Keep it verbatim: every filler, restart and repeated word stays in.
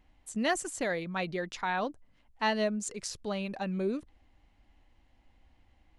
"It's necessary, my dear child," Adams explained, unmoved.